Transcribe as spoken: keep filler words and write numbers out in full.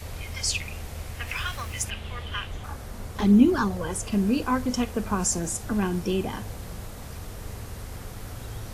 industry. The problem is the core platform. A new L O S can re-architect the process around data.